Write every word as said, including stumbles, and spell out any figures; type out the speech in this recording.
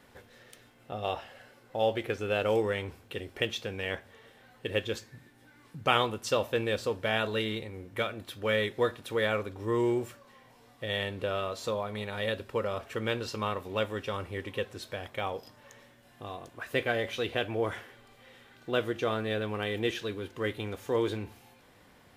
uh, all because of that O-ring getting pinched in there. It had just bound itself in there so badly and gotten its way, worked its way out of the groove. And uh, so, I mean, I had to put a tremendous amount of leverage on here to get this back out. Uh, I think I actually had more leverage on there than when I initially was breaking the frozen